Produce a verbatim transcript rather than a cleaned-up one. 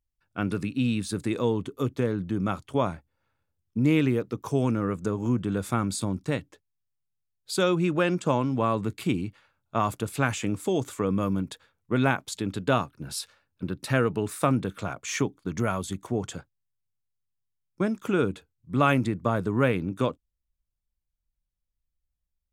under the eaves of the old Hôtel du Martroi, nearly at the corner of the Rue de la Femme Sans Tête. So he went on while the quay, after flashing forth for a moment, relapsed into darkness, and a terrible thunderclap shook the drowsy quarter. When Claude, blinded by the rain, got